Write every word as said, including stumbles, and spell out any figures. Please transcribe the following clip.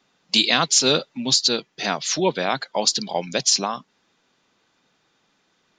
Die Erze musste per Fuhrwerk aus dem Raum Wetzlar